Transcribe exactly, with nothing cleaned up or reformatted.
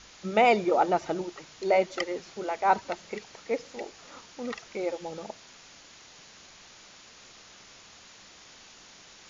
meglio alla salute leggere sulla carta scritto che su uno schermo, no?